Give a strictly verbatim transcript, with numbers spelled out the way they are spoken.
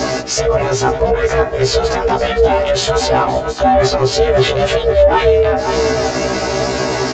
Segurança pública e sustentabilidade social. Os auxílios de fim ainda.